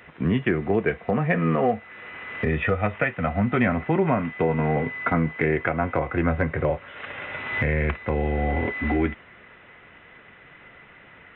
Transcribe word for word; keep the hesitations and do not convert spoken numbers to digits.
にじゅうごでこの辺の周波数帯というのは本当にあのフォルマンとの関係かなんか分かりませんけど、えーと